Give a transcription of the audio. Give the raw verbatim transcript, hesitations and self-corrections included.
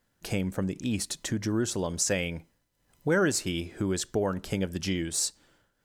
came from the east to Jerusalem, saying, "Where is he who is born King of the Jews?